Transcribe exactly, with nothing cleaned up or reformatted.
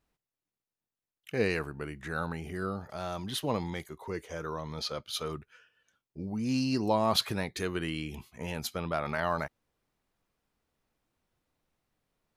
Hey everybody, Jeremy here. Um, just want to make a quick header on this episode. We lost connectivity and spent about an hour and a